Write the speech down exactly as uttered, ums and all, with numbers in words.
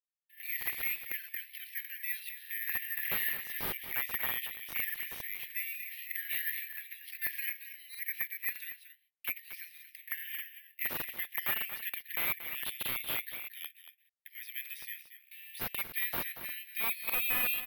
Música